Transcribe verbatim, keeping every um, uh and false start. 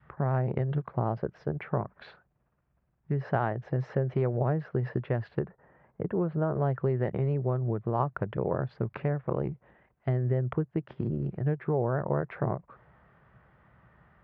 pry into closets and trunks. Besides, as Cynthia wisely suggested, it was not likely that anyone would lock a door so carefully and then put the key in a drawer or a trunk.